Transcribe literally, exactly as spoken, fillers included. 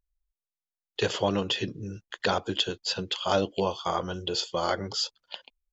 Der vorne und hinten gegabelte Zentralrohrrahmen des Wagens